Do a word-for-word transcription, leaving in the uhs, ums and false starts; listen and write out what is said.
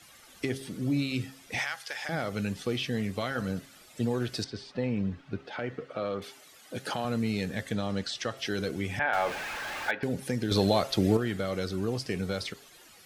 if we have to have an inflationary environment in order to sustain the type of economy and economic structure that we have, I don't think there's a lot to worry about as a real estate investor.